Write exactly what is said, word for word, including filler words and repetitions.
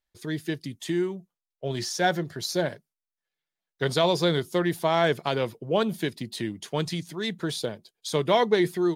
three fifty-two, only seven percent. Gonzalez landed thirty-five out of one fifty-two, twenty-three percent. So Dogboe threw